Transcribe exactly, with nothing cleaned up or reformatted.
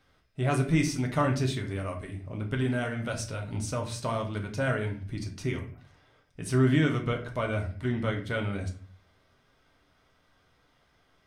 He has a piece in the current issue of the L R B on the billionaire investor and self-styled libertarian Peter Thiel. It's a review of a book by the Bloomberg journalist